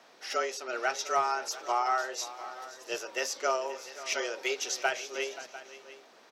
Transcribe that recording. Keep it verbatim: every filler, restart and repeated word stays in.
show you some of the restaurants, bars. There's a disco. Show you the beach especially.